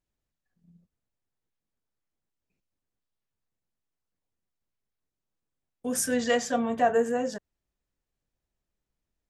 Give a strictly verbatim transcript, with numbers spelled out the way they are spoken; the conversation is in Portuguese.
O SUS deixa muito a desejar.